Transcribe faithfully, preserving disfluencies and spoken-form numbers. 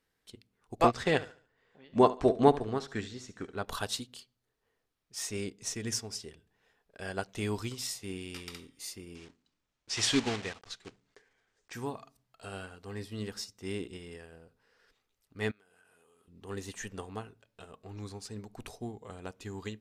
Ok. Au Bah, contraire, après, oui. moi pour moi, pour moi, ce que je dis, c'est que la pratique, c'est c'est l'essentiel. Euh, la théorie, c'est c'est c'est secondaire parce que tu vois, euh, dans les universités et euh, même euh, dans les études normales, euh, on nous enseigne beaucoup trop euh, la théorie